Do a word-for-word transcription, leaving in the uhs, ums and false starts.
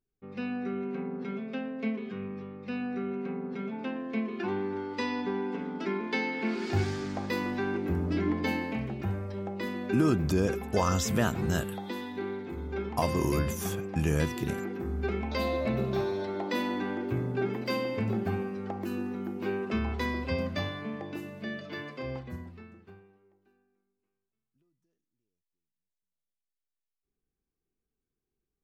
Ludde och hans vänner av Ulf Lövgren.